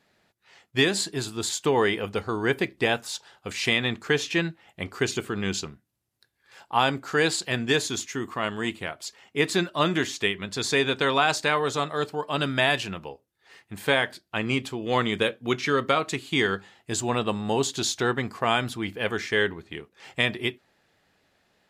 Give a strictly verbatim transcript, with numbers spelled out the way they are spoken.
This is the story of the horrific deaths of Shannon Christian and Christopher Newsom. I'm Chris, and this is True Crime Recaps. It's an understatement to say that their last hours on Earth were unimaginable. In fact, I need to warn you that what you're about to hear is one of the most disturbing crimes we've ever shared with you. And it